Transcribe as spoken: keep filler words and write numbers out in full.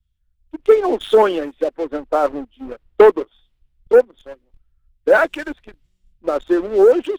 E quem não sonha em se aposentar um dia? Todos. Todos sonham. É aqueles que nasceram hoje